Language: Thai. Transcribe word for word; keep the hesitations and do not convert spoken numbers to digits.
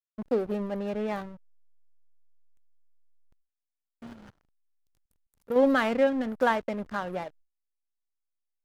หนังสือพิมพ์วันนี้หรือยังรู้ไหมเรื่องนั้นกลายเป็นข่าวใหญ่